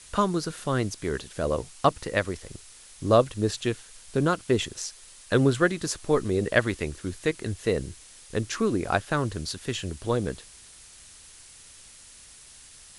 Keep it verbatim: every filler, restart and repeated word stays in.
Pom was a fine-spirited fellow, up to everything, loved mischief, though not vicious, and was ready to support me in everything through thick and thin, and truly I found him sufficient employment.